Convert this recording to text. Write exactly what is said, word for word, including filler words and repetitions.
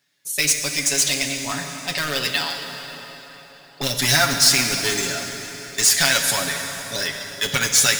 Facebook existing anymore. Like, I really don't. Well, if you haven't seen the video, it's kind of funny. Like, but it's like